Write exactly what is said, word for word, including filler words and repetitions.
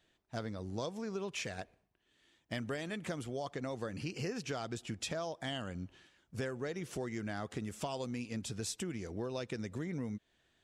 having a lovely little chat, and Brandon comes walking over, and he, his job is to tell Aaron, they're ready for you now. Can you follow me into the studio? We're like in the green room.